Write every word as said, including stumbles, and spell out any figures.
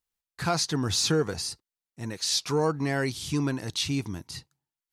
customer service, and extraordinary human achievement.